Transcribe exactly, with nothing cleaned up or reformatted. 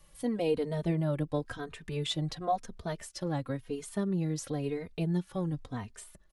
Edison made another notable contribution to multiplex telegraphy some years later in the phonoplex.